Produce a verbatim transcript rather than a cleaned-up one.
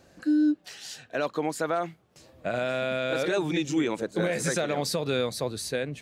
Alors comment ça va euh, Parce que là vous venez de jouer en fait. Ouais, c'est ça, ça là on sort, de, on sort de scène.